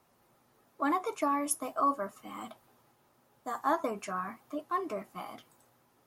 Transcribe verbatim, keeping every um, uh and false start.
One of the jars they overfed, the other jar they underfed.